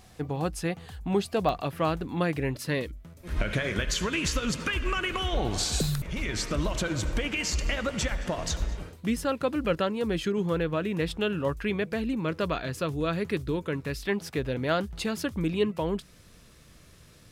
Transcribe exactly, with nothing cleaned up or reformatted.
बहुत से मुश्तबा अफराद माइग्रेंट्स हैं। Okay, let's release those big money balls. Here's the Lotto's biggest ever jackpot. बीस साल कबल बरतानिया में शुरू होने वाली नेशनल लॉटरी में पहली मर्तबा ऐसा हुआ है कि दो कंटेस्टेंट्स के दरमियान छियासठ मिलियन पाउंड